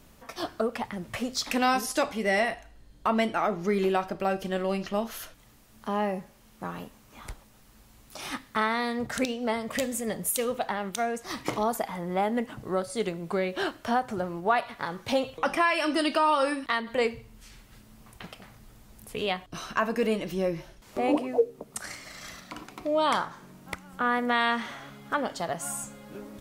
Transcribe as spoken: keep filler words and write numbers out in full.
Ochre and peach. Can I stop you there? I meant that I really like a bloke in a loincloth. Oh, right. And cream and crimson and silver and rose, violet and lemon, russet and grey, purple and white and pink. Okay, I'm gonna go. And blue. Okay, see ya. Have a good interview. Thank you. Well, I'm uh, I'm not jealous.